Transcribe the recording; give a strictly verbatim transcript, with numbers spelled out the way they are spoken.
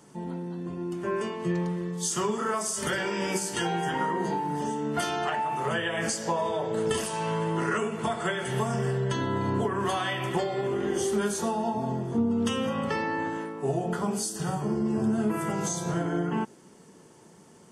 Surra svensken till ro, här kan dreja en spak, ropa skeppar, all right boys, läs av. Och Karlstrand från Smö.